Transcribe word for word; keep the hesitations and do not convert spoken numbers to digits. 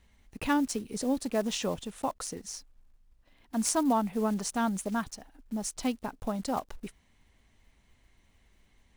The county is altogether short of foxes, and someone who understands the matter must take that point up.